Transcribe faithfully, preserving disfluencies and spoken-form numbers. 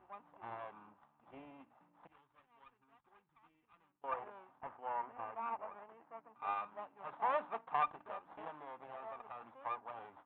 and he feels like one who's going to be unemployed as long as he wants. Um, as far as Vic Talkett goes, he and Mandy are going to kind of part ways.